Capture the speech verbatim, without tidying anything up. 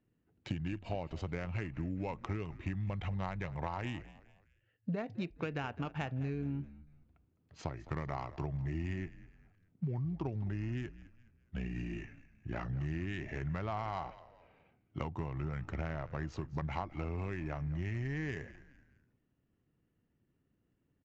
ทีนี้พ่อจะแสดงให้ดูว่าเครื่องพิมพ์มันทำงานอย่างไรแดดหยิบกระดาษมาแผ่นหนึ่งใส่กระดาษตรงนี้หมุนตรงนี้นี่อย่างนี้เห็นไหมล่ะแล้วก็เลื่อนแคร่ไปสุดบรรทัดเลยอย่างนี้